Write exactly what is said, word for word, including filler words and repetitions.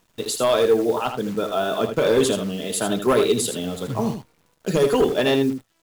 it started or what happened, but uh, I put ozone on it and it sounded great instantly. And I was like, oh, okay, cool. And then